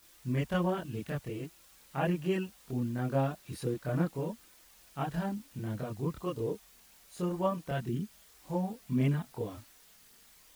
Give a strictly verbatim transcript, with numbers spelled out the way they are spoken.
ᱢᱮᱛᱟᱣᱟᱜ ᱞᱮᱠᱟᱛᱮ ᱟᱨᱮᱜᱮᱞ ᱯᱩᱱ ᱱᱟᱜᱟ ᱤᱥᱚᱭ ᱠᱟᱱᱟ ᱠᱚ᱾ ᱟᱫᱷᱟᱱ ᱱᱟᱜᱟ ᱜᱩᱴ ᱠᱚᱫᱚ ᱥᱚᱨᱣᱟᱢ ᱛᱟᱫᱤ ᱦᱚᱸ ᱢᱮᱱᱟᱜ ᱠᱚᱣᱟ᱾